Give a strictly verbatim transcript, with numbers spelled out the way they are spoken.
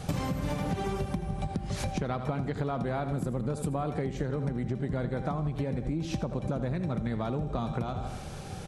शराब कांड के खिलाफ बिहार में जबरदस्त उबाल, कई शहरों में बीजेपी कार्यकर्ताओं ने किया नीतीश का पुतला दहन, मरने वालों का आंकड़ा